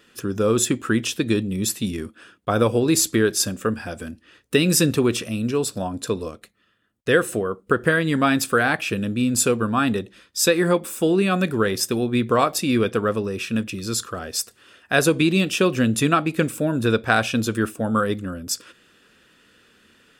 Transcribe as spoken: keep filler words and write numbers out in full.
through those who preach the good news to you by the Holy Spirit sent from heaven, things into which angels long to look. Therefore, preparing your minds for action and being sober-minded, set your hope fully on the grace that will be brought to you at the revelation of Jesus Christ. As obedient children, do not be conformed to the passions of your former ignorance,